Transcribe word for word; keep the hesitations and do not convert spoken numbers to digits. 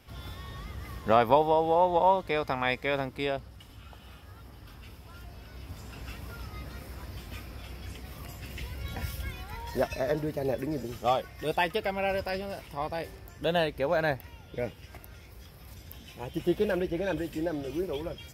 Rồi vỗ vỗ vỗ vỗ, kêu thằng này kêu thằng kia. Dạ em đưa cho này, đứng nhìn đứng. Rồi đưa tay trước camera, đưa tay xuống, thò tay đến đây kiểu vậy này. Rồi à, chị chị cứ nằm đi, chị cứ nằm đi, chị nằm quý đủ lên.